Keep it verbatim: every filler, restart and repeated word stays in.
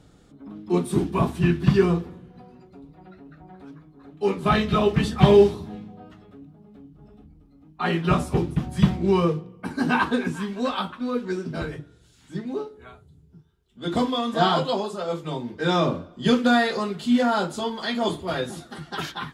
Und super viel Bier. Und Wein, glaub ich, auch. Einlass um sieben Uhr. sieben Uhr, acht Uhr? Wir sind ja nicht. sieben Uhr? Ja. Willkommen bei unserer ja. Autohauseröffnung. Ja. Hyundai und Kia zum Einkaufspreis.